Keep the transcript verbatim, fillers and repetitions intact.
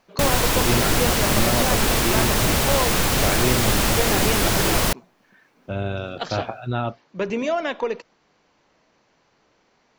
فأنا بדמיון הקולקטיבי